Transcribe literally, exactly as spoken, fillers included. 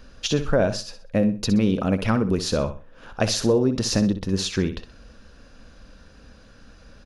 Depressed, and to me, unaccountably so, I slowly descended to the street.